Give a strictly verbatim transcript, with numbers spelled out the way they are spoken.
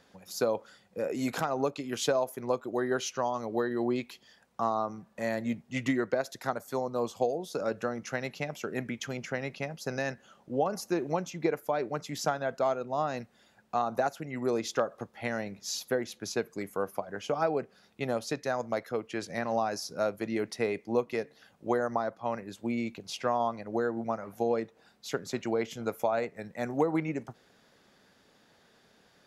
with. So uh, you kind of look at yourself and look at where you're strong and where you're weak, um, and you, you do your best to kind of fill in those holes uh, during training camps or in between training camps. And then once the once you get a fight, once you sign that dotted line, um, that's when you really start preparing very specifically for a fighter. So I would, you know, sit down with my coaches, analyze uh, videotape, look at where my opponent is weak and strong, and where we want to avoid certain situations of the fight, and and where we need to.